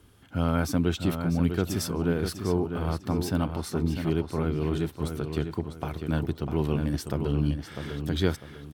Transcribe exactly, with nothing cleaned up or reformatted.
Já jsem byl ještě v komunikaci s O D S kou a tam se na poslední chvíli projevilo, že v podstatě jako partner by to bylo velmi nestabilní. Takže